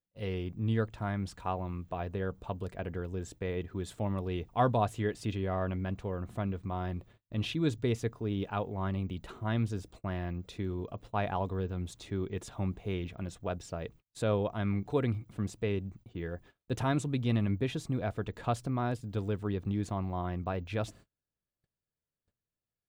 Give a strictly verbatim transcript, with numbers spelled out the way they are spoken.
a New York Times column by their public editor, Liz Spade, who is formerly our boss here at C J R and a mentor and a friend of mine. And she was basically outlining the Times' plan to apply algorithms to its homepage on its website. So I'm quoting from Spade here. The Times will begin an ambitious new effort to customize the delivery of news online by just